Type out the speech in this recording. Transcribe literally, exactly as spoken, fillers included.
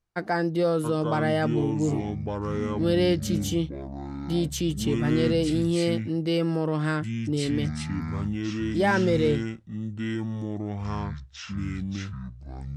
aka ndị ọzọ gbara ya gburugburu nwere echiche dị iche iche banyere ihe ndị mụrụ ha na-eme. Ya mere